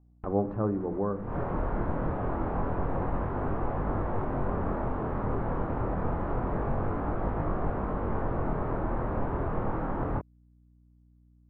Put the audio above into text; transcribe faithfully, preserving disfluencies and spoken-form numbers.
I won't tell you a word.